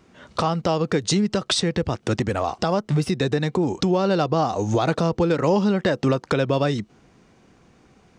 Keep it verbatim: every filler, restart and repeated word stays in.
කාන්තාවක ජීවිතක්ෂයට පත්ව තිබෙනවා. තවත් විසි දෙදෙනෙකු තුවාල ලබා වරකාපොළ රෝහලට ඇතුළත් කළ බවයි